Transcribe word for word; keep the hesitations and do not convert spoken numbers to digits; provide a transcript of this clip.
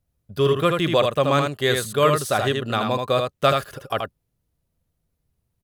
ଦୁର୍ଗଟି ବର୍ତ୍ତମାନ କେଶଗଡ଼୍ ସାହିବ୍ ନାମକ ତଖ୍‌ତ ଅଟେ ।